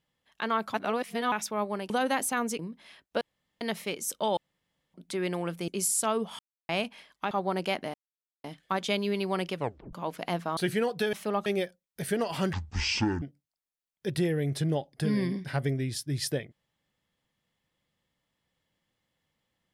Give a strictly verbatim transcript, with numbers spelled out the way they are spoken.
And I can't, that's where I want to, although that sounds, but the benefits of doing all of this is so high, I want to get there. I genuinely want to give up alcohol forever. So if you're not doing, I feel like it, if you're not one hundred percent adhering to not doing, mm. having these these things,